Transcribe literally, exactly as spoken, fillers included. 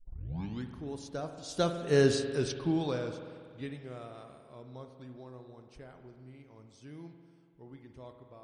Really cool stuff. Stuff as as cool as getting a, a monthly one-on-one chat with me on Zoom, where we can talk about